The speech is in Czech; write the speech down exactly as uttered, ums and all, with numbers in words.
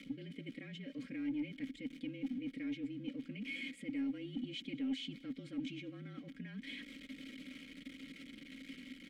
Byly ty vitráže ochráněny, tak před těmi vitrážovými okny se dávají ještě další tato zamřížovaná okna.